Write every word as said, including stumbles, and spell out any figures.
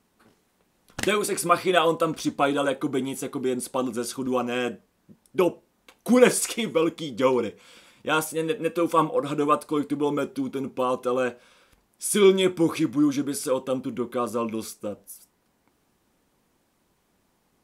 Deus Ex Machina, on tam připajdal jakoby nic, jakoby jen spadl ze schodu a ne do kurevský velký děury. Já si netoufám odhadovat, kolik tu bylo metů ten pád, ale silně pochybuju, že by se odtamtud dokázal dostat.